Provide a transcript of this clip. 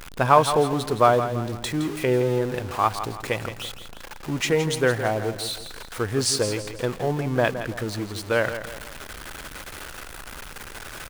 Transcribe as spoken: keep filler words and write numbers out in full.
The household was divided into two alien and hostile camps, who changed their habits for his sake and only met because he was there.